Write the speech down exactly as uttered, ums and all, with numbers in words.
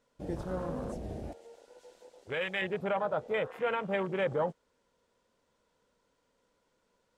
촬영한 것 같습니다. 웰메이드 드라마답게 출연한 배우들의 명